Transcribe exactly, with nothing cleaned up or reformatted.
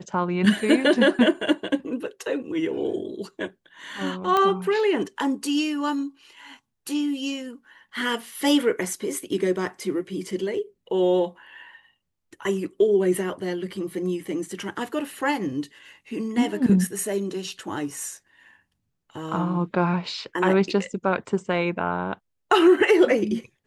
Italian food. But don't we all? Oh, oh brilliant. And do you um do you have favourite recipes that you go back to repeatedly, or are you always out there looking for new things to try? I've got a friend who never mm. cooks the same dish twice. Um, oh gosh, I was just about to say that. Oh really?